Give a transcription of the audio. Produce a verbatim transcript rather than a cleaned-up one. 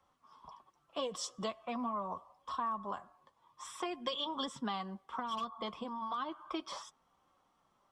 "It's the Emerald Tablet," said the Englishman, proud that he might teach